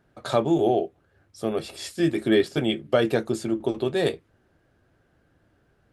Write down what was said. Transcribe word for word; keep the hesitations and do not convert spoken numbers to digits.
株を、その引き継いでくれる人に売却することで、